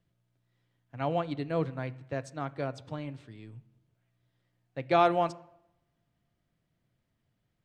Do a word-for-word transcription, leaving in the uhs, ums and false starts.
And I want you to know tonight that that's not God's plan for you. That God wants